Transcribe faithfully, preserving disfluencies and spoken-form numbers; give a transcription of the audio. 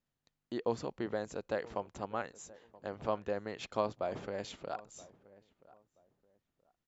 it also prevents attacks from termites and from damage caused by flash floods